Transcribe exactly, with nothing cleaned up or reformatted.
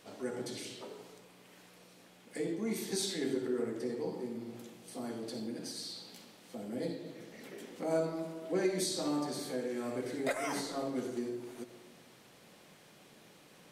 repetition. A brief history of the periodic table in five or ten minutes, if I may. Um, where you start is fairly arbitrary. You start with the, the